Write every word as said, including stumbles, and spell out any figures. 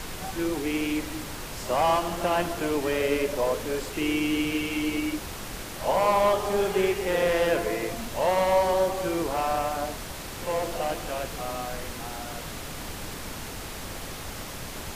to weep, sometimes to wake or to speak, all to be caring, all to have for such a time.